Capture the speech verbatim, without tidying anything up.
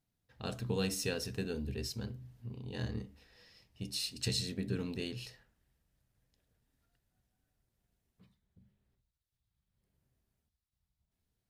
Artık olay siyasete döndü resmen. Yani hiç iç açıcı bir durum değil.